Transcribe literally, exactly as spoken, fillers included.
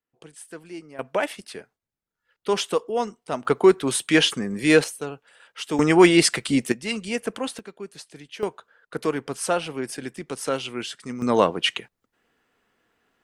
представление о Баффете, то, что он там какой-то успешный инвестор, что у него есть какие-то деньги, это просто какой-то старичок, который подсаживается, или ты подсаживаешься к нему на лавочке.